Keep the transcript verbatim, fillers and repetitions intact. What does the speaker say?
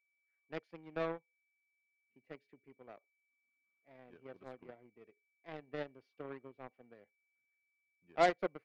Next thing you know, he takes two people out, and yeah, he has no idea how he did it. And then the story goes on from there. Yeah. All right, so before